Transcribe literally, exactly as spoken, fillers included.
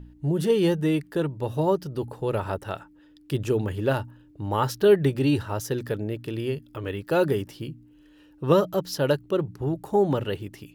मुझे यह देख कर बहुत दुख हो रहा था कि जो महिला मास्टर डिग्री हासिल करने के लिए अमेरिका गई थी, वह अब सड़क पर भूखों मर रही थी।